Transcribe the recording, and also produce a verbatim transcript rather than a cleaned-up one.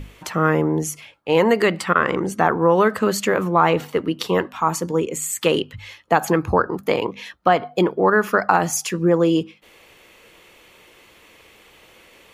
times and the good times, that roller coaster of life that we can't possibly escape. That's an important thing. But in order for us to really